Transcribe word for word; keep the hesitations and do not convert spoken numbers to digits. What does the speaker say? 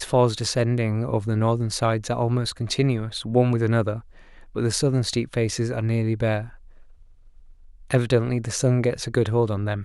falls descending over the northern sides are almost continuous, one with another, but the southern steep faces are nearly bare. Evidently the sun gets a good hold on them.